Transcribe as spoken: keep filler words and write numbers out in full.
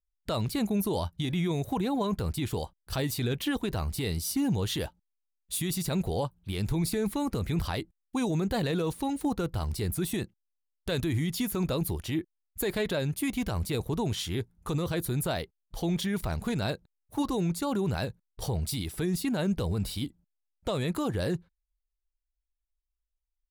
党建工作也利用互联网等技术，开启了智慧党建新模式。学习强国、联通先锋等平台为我们带来了丰富的党建资讯，但对于基层党组织，在开展具体党建活动时，可能还存在通知反馈难、互动交流难、统计分析难等问题。党员个人